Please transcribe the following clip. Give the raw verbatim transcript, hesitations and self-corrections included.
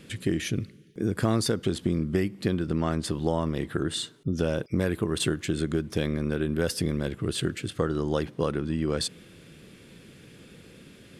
education. The concept has been baked into the minds of lawmakers that medical research is a good thing and that investing in medical research is part of the lifeblood of the U S